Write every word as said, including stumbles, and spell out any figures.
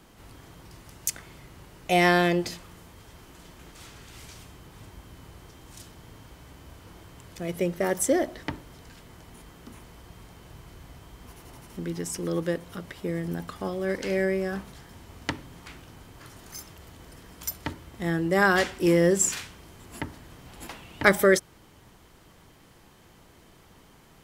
And I think that's it. Maybe just a little bit up here in the collar area. And that is our first